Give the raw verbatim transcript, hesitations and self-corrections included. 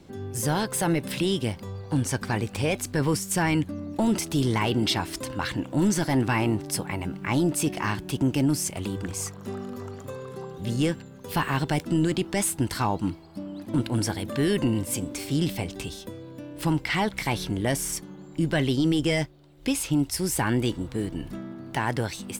Sorgsame Pflege, unser Qualitätsbewusstsein und die Leidenschaft machen unseren Wein zu einem einzigartigen Genusserlebnis. Wir verarbeiten nur die besten Trauben und unsere Böden sind vielfältig. Vom kalkreichen Löss über lehmige bis hin zu sandigen Böden. Dadurch ist